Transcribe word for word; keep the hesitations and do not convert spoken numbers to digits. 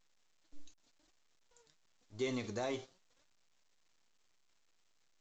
Денег дай.